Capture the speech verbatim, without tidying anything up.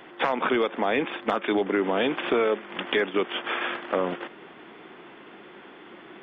ცალმხრივად მაინც, ნაწილობრივ მაინც, კერძოდ